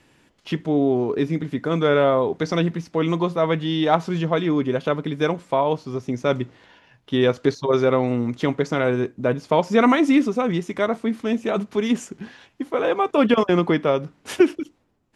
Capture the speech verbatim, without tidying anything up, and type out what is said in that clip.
Tipo, exemplificando, era o personagem principal, ele não gostava de astros de Hollywood, ele achava que eles eram falsos, assim, sabe? Que as pessoas eram tinham personalidades falsas e era mais isso, sabe? E esse cara foi influenciado por isso. E foi lá e matou o John Lennon, coitado.